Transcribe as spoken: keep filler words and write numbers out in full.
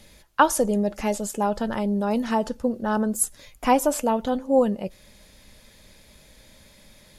Außerdem wird Kaiserslautern einen neuen Haltepunkt namens "Kaiserslautern-Hoheneck"